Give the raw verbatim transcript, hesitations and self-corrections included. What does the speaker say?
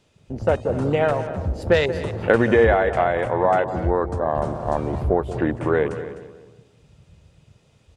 in such a narrow space. Every day I, I arrive to work um, on the fourth Street Bridge.